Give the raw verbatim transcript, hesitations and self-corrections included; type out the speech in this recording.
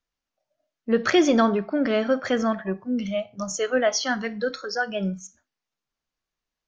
Le président du Congrès représente le Congrès dans ses relations avec d'autres organismes.